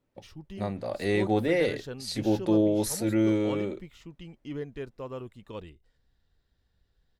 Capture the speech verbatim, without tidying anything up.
なんだ、英語で仕事をする